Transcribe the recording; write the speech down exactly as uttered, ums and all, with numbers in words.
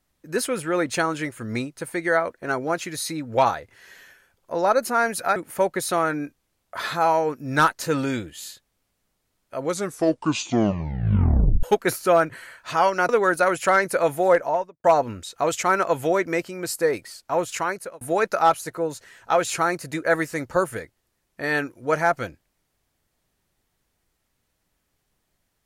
This was really challenging for me to figure out, and I want you to see why. A lot of times I focus on how not to lose. I wasn't focused on... focused on how, in other words, I was trying to avoid all the problems. I was trying to avoid making mistakes. I was trying to avoid the obstacles. I was trying to do everything perfect. And what happened?